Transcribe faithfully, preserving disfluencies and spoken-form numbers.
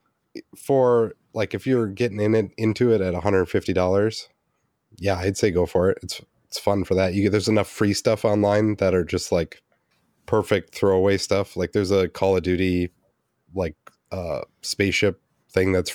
for like if you're getting in it into it at one hundred fifty dollars, yeah, I'd say go for it. It's it's fun for that. You there's enough free stuff online that are just like perfect throwaway stuff. Like there's a Call of Duty like uh spaceship thing that's